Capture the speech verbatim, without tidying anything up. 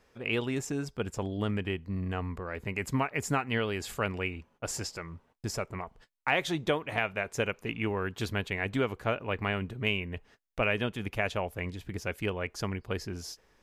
aliases, but it's a limited number. I think it's it's not nearly as friendly a system to set them up. I actually don't have that setup that you were just mentioning. I do have a like my own domain, but I don't do the catch-all thing just because I feel like so many places